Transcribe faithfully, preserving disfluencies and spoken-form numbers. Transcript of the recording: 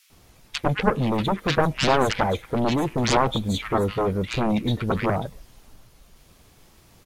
Importantly, this prevents monocytes from releasing glycogen stores they have obtained into the blood.